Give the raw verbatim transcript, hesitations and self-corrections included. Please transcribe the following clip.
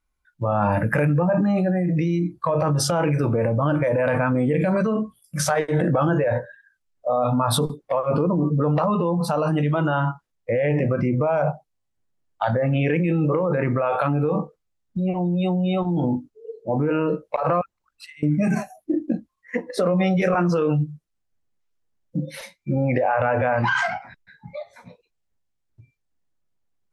Wah, keren banget nih katanya di kota besar gitu, beda banget kayak daerah kami. Jadi kami tuh excited banget ya, eh, masuk tol itu tuh belum tahu tuh salahnya di mana. Eh tiba-tiba ada yang ngiringin bro dari belakang itu, nyung nyung nyung, mobil patroli suruh minggir langsung. Hmm, diarahkan.